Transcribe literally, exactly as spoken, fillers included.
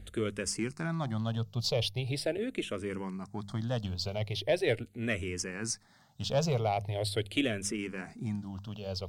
költesz hirtelen, nagyon nagyot tudsz esni, hiszen ők is azért vannak ott, hogy legyőzzenek, és ezért nehéz ez, és ezért látni azt, hogy kilenc éve indult ugye ez a